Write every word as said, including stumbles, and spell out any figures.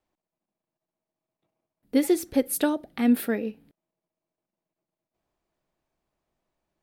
This is pit stop M three.